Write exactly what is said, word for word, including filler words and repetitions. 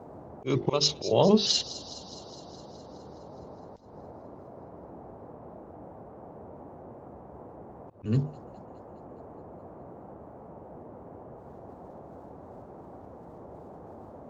Irgendwas raus? Hm?